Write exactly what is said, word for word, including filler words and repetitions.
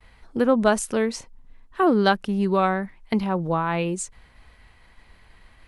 Little bustlers, how lucky you are, and how wise.